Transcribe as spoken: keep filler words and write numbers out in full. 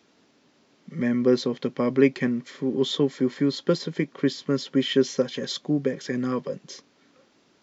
members of the public can also fulfil specific Christmas wishes such as school bags and ovens